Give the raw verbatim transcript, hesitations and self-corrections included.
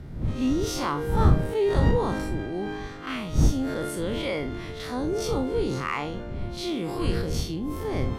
理想放飞了沃土，爱心和责任成就未来，智慧和勤奋